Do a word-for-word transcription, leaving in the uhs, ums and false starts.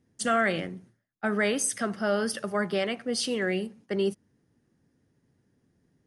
Cenarian, a race composed of organic machinery beneath